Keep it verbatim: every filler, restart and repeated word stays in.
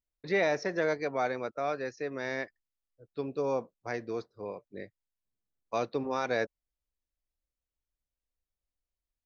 मुझे ऐसे जगह के बारे में बताओ, जैसे मैं, तुम तो भाई दोस्त हो अपने, और तुम वहां रहते।